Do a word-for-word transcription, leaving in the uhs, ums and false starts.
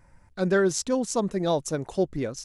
And there is still something else in Colpius.